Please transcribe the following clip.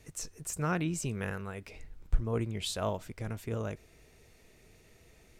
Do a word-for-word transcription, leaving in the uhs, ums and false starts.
it's it's not easy, man. Like promoting yourself, you kind of feel like